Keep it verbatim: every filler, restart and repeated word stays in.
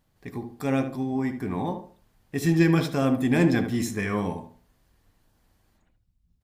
でこっからこう行くの。え死んじゃいましたみたいになんじゃんピースだよ。